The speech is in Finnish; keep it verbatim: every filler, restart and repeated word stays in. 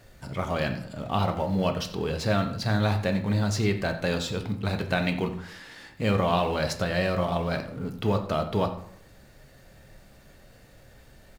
rahojen arvo muodostuu. Ja se on, sehän lähtee niin kuin ihan siitä, että jos, jos lähdetään niin kuin euroalueesta ja euroalue tuottaa tuottaa